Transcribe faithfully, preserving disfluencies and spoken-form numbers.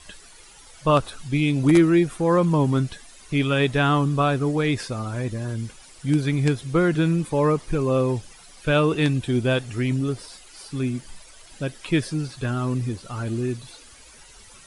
But, being weary for a moment, he lay down by the wayside, and, using his burden for a pillow, fell into that dreamless sleep that kisses down his eyelids.